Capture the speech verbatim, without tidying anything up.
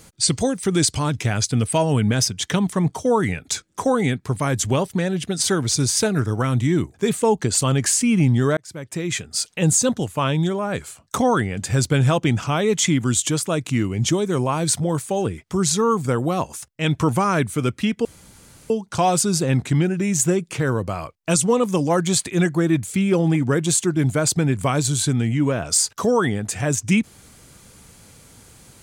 Support for this podcast and the following message come from Corient. Corient provides wealth management services centered around you. They focus on exceeding your expectations and simplifying your life. Corient has been helping high achievers just like you enjoy their lives more fully, preserve their wealth, and provide for the people, causes, and communities they care about. As one of the largest integrated fee-only registered investment advisors in the U S, Corient has deep